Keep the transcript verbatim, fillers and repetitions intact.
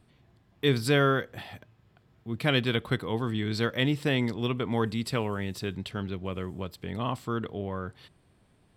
Is there, we kind of did a quick overview. Is there anything a little bit more detail oriented in terms of whether what's being offered or